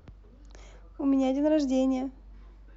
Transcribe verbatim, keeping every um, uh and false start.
у меня день рождения